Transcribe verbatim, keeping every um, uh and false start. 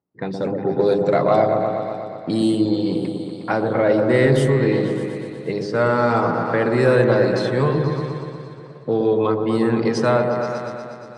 cansar un poco del trabajo y a raíz de eso, de esa pérdida de la adicción, o más bien esa